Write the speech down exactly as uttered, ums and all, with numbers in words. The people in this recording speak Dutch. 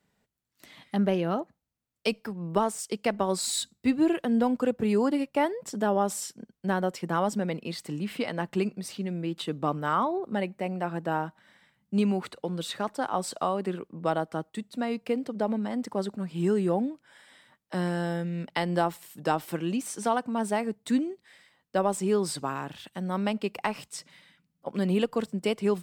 En bij jou? Ik, was, ik heb als puber een donkere periode gekend. Dat was nadat het gedaan was met mijn eerste liefje. En dat klinkt misschien een beetje banaal, maar ik denk dat je dat niet mocht onderschatten als ouder, wat dat, dat doet met je kind op dat moment. Ik was ook nog heel jong. Um, en dat, dat verlies, zal ik maar zeggen, toen, dat was heel zwaar. En dan ben ik echt op een hele korte tijd heel